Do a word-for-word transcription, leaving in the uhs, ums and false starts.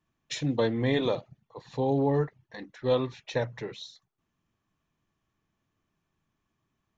Introduction by Mela, a foreword, and twelve chapters.